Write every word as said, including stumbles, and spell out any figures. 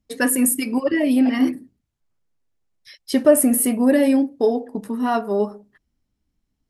Tipo assim, segura aí, né? Tipo assim, segura aí um pouco, por favor.